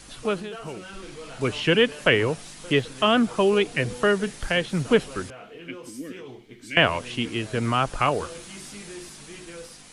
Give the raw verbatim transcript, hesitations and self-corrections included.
was his hope. But should it fail, his unholy and fervent passion whispered, "Now she is in my power."